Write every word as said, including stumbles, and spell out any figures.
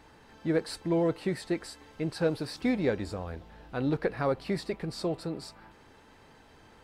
You explore acoustics in terms of studio design and look at how acoustic consultants